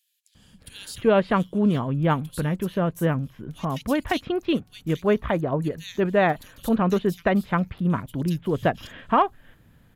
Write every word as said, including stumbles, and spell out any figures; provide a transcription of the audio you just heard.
就要像孤鸟一样，本来就是要这样子哈，不会太亲近，也不会太遥远，对不对？通常都是单枪匹马独立作战。好。